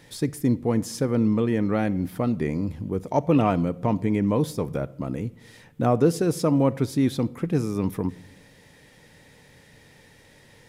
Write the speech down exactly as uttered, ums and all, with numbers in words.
sixteen point seven million rand in funding, with Oppenheimer pumping in most of that money. Now, this has somewhat received some criticism from